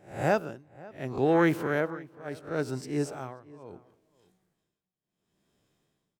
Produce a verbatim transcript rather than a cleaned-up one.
heaven and glory forever in Christ's presence is our hope.